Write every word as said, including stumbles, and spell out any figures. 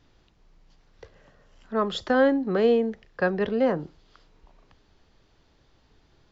rammstein mein камберлен